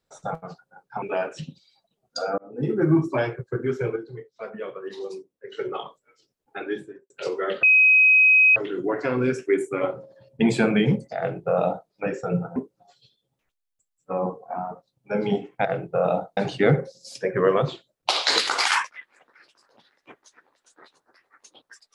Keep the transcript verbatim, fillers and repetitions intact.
stuff on that. Uh, it looks like producing a legitimate field, but even actually not. And this is uh, we are currently working on this with uh, Yingxuan Lin and uh, Nathan. So uh, let me end, uh, end here. Thank you very much.